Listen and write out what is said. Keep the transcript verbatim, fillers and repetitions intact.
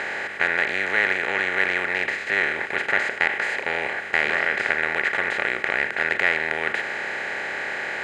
and that you really, all you really would need to do was press X or A, right, depending on which console you're playing, and the game would